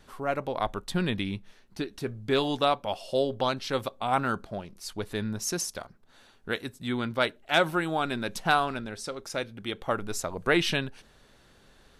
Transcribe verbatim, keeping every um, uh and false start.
incredible opportunity to, to build up a whole bunch of honor points within the system. Right? It's, you invite everyone in the town, and they're so excited to be a part of the celebration.